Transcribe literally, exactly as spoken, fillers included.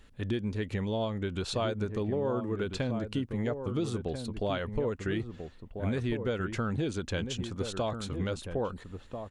It didn't take him long to decide that the Lord would attend to keeping up the visible supply of poetry, and that he had better turn his attention to the stocks of messed pork.